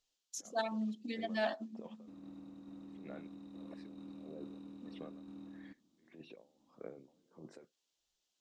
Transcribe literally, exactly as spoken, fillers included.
Sozusagen, die spielen in der. Auch, nein, manchmal wirklich auch äh, Konzept